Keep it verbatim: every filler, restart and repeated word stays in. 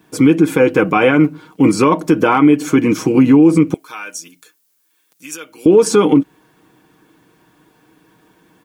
das Mittelfeld der Bayern und sorgte damit für den furiosen Pokalsieg. Dieser große und